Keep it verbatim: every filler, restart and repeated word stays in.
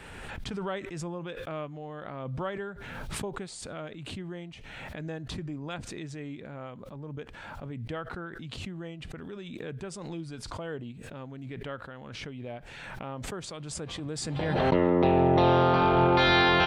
To the right is a little bit uh, more uh, brighter, focused uh, E Q range, and then to the left is a uh, a little bit of a darker E Q range, but it really uh, doesn't lose its clarity uh, when you get darker. I want to show you that. Um, first, I'll just let you listen here.